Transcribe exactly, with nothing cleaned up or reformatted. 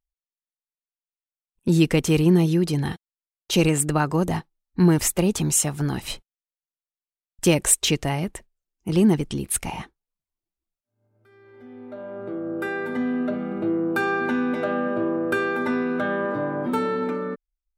Екатерина Юдина. Через два года мы встретимся вновь. Текст читает Лина Ветлицкая.